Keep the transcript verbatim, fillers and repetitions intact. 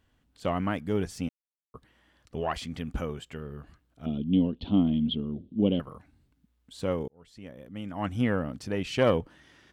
So I might go to C N N or the Washington Post or uh, New York Times or whatever. So, or see, I mean, on here on today's show,